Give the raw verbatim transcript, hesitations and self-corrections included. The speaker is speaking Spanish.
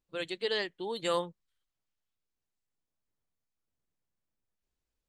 Pero yo quiero del tuyo.